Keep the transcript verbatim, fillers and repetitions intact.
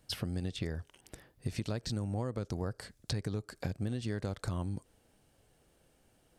from Minute Year. If you'd like to know more about the work, take a look at minute year dot com